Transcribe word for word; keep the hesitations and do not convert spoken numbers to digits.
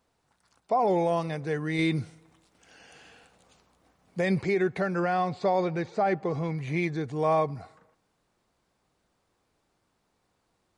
Follow along as I read. Then Peter turned around, saw the disciple whom Jesus loved,